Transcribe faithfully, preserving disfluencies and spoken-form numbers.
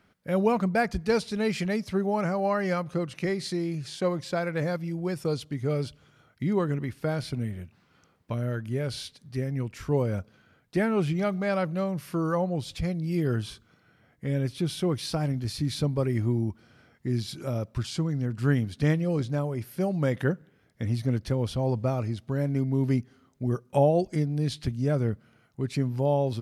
And welcome back to Destination eight three one. How are you? I'm Coach Casey. So excited to have you with us because you are going to be fascinated by our guest, Daniel Troia. Daniel's a young man I've known for almost ten years, and it's just so exciting to see somebody who is uh, pursuing their dreams. Daniel is now a filmmaker, and he's going to tell us all about his brand new movie, We're All in This Together, which involves